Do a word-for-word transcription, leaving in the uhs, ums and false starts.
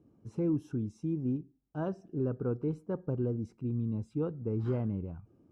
El seu suïcidi és la protesta per la discriminació de gènere.